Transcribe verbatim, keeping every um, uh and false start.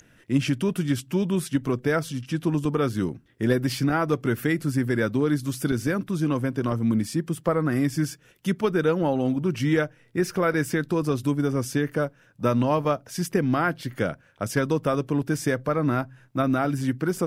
Instituto de Estudos de Protesto de Títulos do Brasil. Ele é destinado a prefeitos e vereadores dos trezentos e noventa e nove municípios paranaenses que poderão, ao longo do dia, esclarecer todas as dúvidas acerca da nova sistemática a ser adotada pelo T C E Paraná na análise de prestação